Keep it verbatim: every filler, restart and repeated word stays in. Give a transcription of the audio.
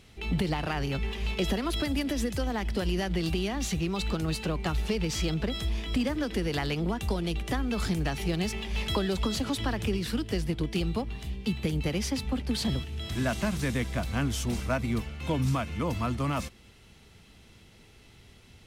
de la radio. Estaremos pendientes de toda la actualidad del día, seguimos con nuestro café de siempre, tirándote de la lengua, conectando generaciones, con los consejos para que disfrutes de tu tiempo y te intereses por tu salud. La tarde de Canal Sur Radio con Mariló Maldonado.